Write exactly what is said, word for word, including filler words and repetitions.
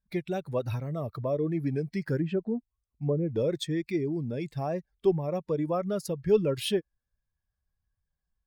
કેટલાક વધારાના અખબારોની વિનંતી કરી શકું? મને ડર છે કે એવું નહીં થાય તો મારા પરિવારના સભ્યો લડશે.